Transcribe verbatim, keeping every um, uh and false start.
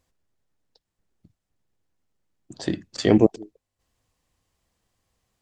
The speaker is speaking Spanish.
Sí, cien por ciento.